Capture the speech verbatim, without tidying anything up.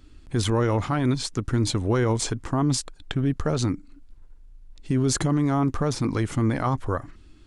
His Royal Highness the Prince of Wales had promised to be present. He was coming on presently from the opera.